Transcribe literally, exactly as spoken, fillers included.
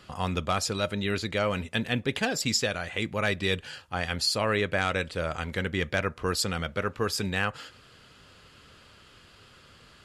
on the bus eleven years ago. And, and, and because he said, I hate what I did, I, I'm sorry about it, uh, I'm going to be a better person, I'm a better person now.